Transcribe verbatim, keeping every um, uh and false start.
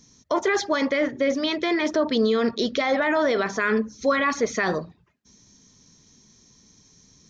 Otras fuentes desmienten esta opinión y que Álvaro de Bazán fuera cesado.